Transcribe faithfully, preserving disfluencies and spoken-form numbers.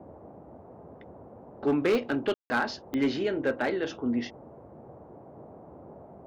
Convé en tot cas llegir en detall les condicions.